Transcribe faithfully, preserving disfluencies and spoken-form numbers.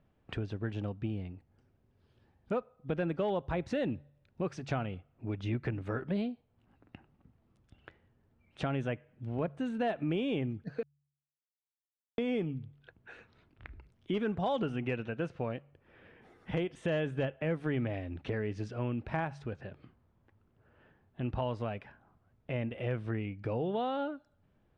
to his original being. Oh, but then the Golem pipes in, looks at Chani. Would you convert me? Chani's like, what does that mean? mean? Even Paul doesn't get it at this point. Hate says that every man carries his own past with him. And Paul's like, and every Gola?